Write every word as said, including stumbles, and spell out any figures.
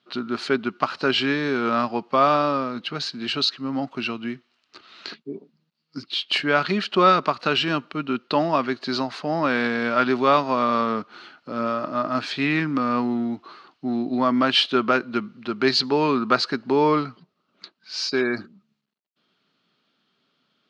le fait de partager euh, un repas, euh, tu vois, c'est des choses qui me manquent aujourd'hui. Tu, tu arrives, toi, à partager un peu de temps avec tes enfants et aller voir euh, euh, un, un film euh, ou, ou, ou un match de, ba- de, de baseball, de basketball? C'est